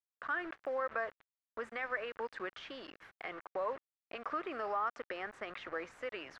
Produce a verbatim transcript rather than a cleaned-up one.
pined for but was never able to achieve, end quote, including the law to ban sanctuary cities,